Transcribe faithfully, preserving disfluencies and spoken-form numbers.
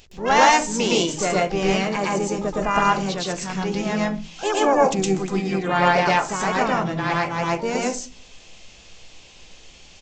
"Bless me," said Ben, as if the thought had just come to him. "It won't do for you to ride outside on a night like this."